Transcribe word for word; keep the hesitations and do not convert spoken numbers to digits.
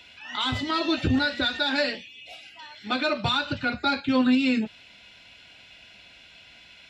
आसमां को छूना चाहता है मगर बात करता क्यों नहीं है।